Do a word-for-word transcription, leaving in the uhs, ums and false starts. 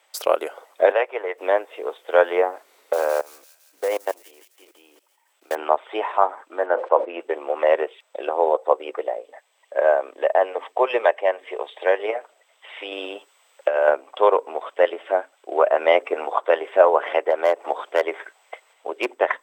استراليا؟ علاج الادمان في استراليا دايما بيبتدي من نصيحة من الطبيب الممارس اللي هو طبيب العيلة، لأنه في كل مكان في أستراليا في طرق مختلفة وأماكن مختلفة وخدمات مختلفة، ودي بتختلف